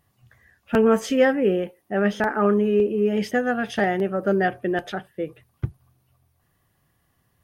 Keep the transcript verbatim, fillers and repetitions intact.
Rhwng o ti a fi, efallai awn ni i eistedd ar y trên i fod yn erbyn y traffig.